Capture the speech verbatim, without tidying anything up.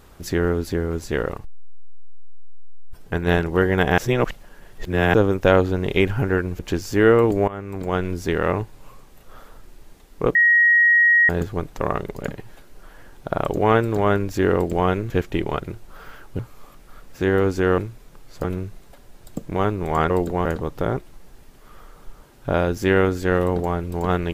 zero zero zero. And then we're gonna add seven thousand eight hundred, which is zero one one zero. Whoops, I just went the wrong way. Uh, one one zero one fifty one. Zero zero seven one one. Sorry about that. Uh, zero zero one one.